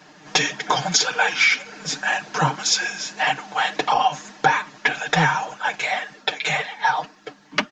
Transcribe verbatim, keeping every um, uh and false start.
did consolations and promises, and went off back to the town again to get help.